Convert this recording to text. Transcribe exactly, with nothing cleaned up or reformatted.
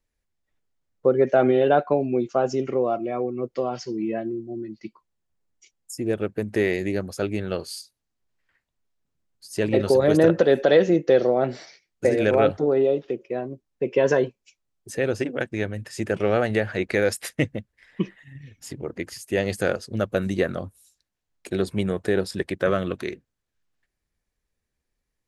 porque también era como muy fácil robarle a uno toda su vida en un momentico. Si de repente, digamos, alguien los, si alguien Te los cogen secuestra, entre tres y te roban, si te le roban ro- tu vida y te quedan, te quedas ahí. cero, sí, prácticamente, si te robaban ya, ahí quedaste. Sí, porque existían estas, una pandilla, ¿no? Que los minuteros le quitaban lo que,